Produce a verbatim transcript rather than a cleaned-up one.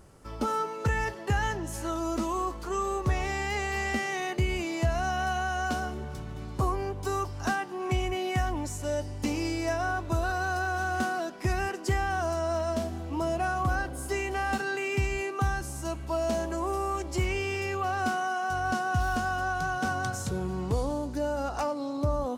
Pamret dan seluruh kru media, untuk admin yang setia bekerja, merawat Sinar lima sepenuh jiwa. Semoga Allah